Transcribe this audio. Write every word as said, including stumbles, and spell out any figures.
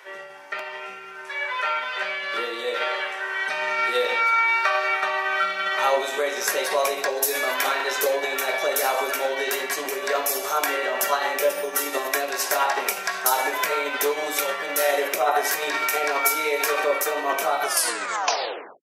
Yeah, yeah, yeah. I was raised in snakes while they folded. My mind is golden. I play out was molded into a young Muhammad. I'm flying, best believe I'm never stopping. I've been paying dues, hoping that it profits me, and I'm here to fulfill my prophecy.